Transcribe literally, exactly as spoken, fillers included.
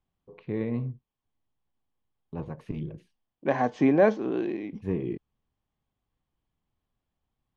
Ok. Las axilas. Las axilas, uy, Sí.